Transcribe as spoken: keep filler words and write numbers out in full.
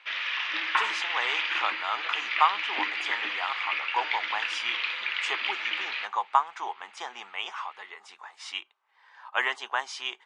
这些行为可能可以帮助我们建立良好的公共关系，却不一定能够帮助我们建立美好的人际关系。而人际关系